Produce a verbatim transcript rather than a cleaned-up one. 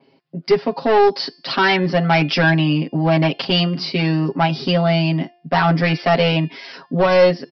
difficult times in my journey when it came to my healing, boundary setting, was